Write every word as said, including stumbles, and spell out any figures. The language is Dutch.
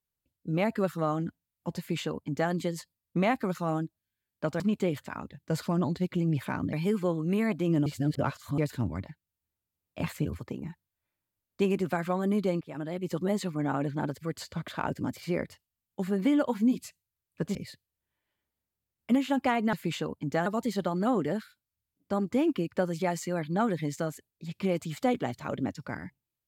merken we gewoon, artificial intelligence, merken we gewoon dat er niet tegen te houden. Dat is gewoon een ontwikkeling die gaande. Er heel veel meer dingen nog dan de achtergrond gaan worden. Echt heel veel dingen. Dingen waarvan we nu denken, ja, maar daar heb je toch mensen voor nodig? Nou, dat wordt straks geautomatiseerd. Of we willen of niet. Dat is. En als je dan kijkt naar artificial intelligence, wat is er dan nodig? Dan denk ik dat het juist heel erg nodig is dat je creativiteit blijft houden met elkaar.